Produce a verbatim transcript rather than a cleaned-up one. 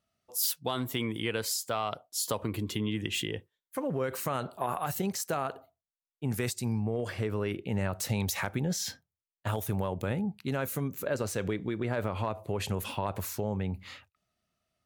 What's one thing that you got to start, stop and continue this year? From a work front, I think start investing more heavily in our team's happiness, health and well-being. You know, from as I said, we we, we have a high proportion of high-performing